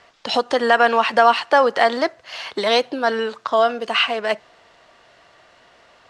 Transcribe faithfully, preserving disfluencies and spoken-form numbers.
تحط اللبن واحدة واحدة وتقلب لغاية ما القوام بتاعها يبقى